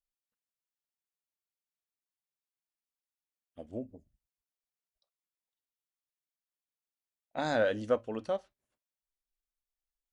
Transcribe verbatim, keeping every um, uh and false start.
Ah bon? Ah, elle y va pour le taf?